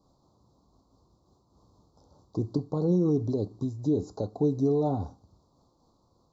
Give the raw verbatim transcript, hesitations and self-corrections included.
ты тупорылый блядь пиздец какой дела